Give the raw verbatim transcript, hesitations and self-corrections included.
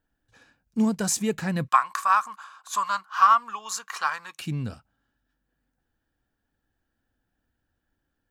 Nur, dass wir keine Bank waren, sondern harmlose kleine Kinder.